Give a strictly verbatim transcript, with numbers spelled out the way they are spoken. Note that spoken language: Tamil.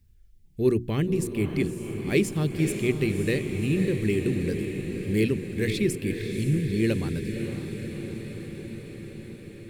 ஒரு பாண்டி ஸ்கேட்டில் ஐஸ் ஹாக்கி ஸ்கேட்டை விட நீண்ட பிளேடு உள்ளது, மேலும் ரஷ்ய ஸ்கேட் இன்னும் நீளமானது.